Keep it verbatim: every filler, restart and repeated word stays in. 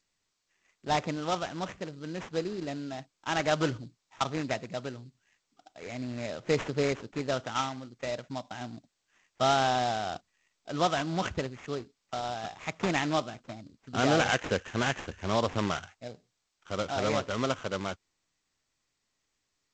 لكن الوضع مختلف بالنسبه لي لان انا قابلهم حرفيا، قاعد اقابلهم يعني فيس تو فيس وكذا وتعامل وتعرف مطعم، فالوضع مختلف شوي. فحكينا عن وضعك يعني. انا لا عكسك، انا عكسك، انا ورا سماعه. خدمات آه عملاء، خدمات